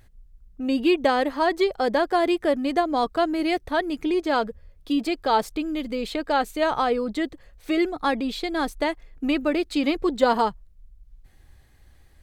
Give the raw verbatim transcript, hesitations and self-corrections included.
मिगी डर हा जे अदाकारी करने दा मौका मेरे हत्था निकली जाग की जे कास्टिंग निर्देशक आसेआ आयोजत फिल्म आडीशन आस्तै में बड़े चिरें पुज्जा हा।